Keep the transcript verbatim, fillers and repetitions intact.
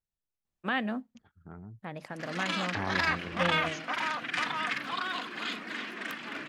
Mano, Ajá. Alejandro Magno. Ah, Alejandro Magno. Eh,